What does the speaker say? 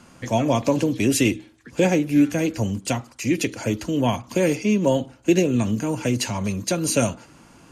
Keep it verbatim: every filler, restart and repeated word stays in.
講話當中表示，佢係預計同習主席係通話，佢係希望佢哋能夠係查明真相。